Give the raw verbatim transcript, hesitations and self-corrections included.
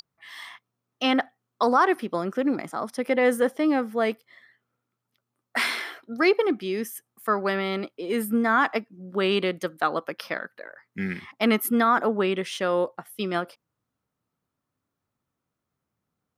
And a lot of people, including myself, took it as a thing of like, rape and abuse for women is not a way to develop a character. Mm. And it's not a way to show a female